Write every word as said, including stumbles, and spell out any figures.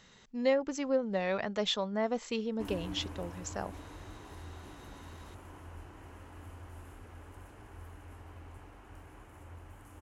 Nobody will know, and they shall never see him again, she told herself.